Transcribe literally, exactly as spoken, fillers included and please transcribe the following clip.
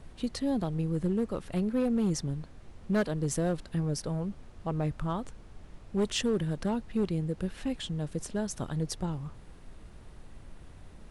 She turned on me with a look of angry amazement, not undeserved, I must own, on my part, which showed her dark beauty in the perfection of its luster and its power.